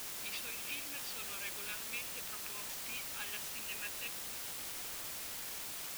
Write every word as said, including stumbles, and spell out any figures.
I suoi film sono regolarmente proposti alla Cinémathèque.